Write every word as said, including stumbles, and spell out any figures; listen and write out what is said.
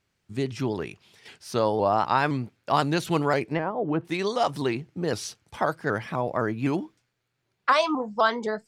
individually. So uh, I'm on this one right now with the lovely Miss Parker. How are you? I am wonderful.